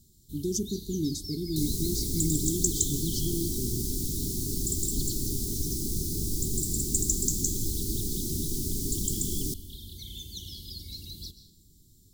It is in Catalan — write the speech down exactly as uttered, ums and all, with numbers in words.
Dos apartaments per a vehicles a nivell dels carrers de la torre.